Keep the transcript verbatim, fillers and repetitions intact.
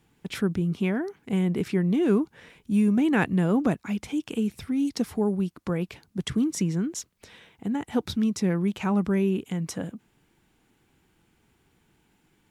much for being here. And if you're new, you may not know, but I take a three to four week break between seasons, and that helps me to recalibrate and to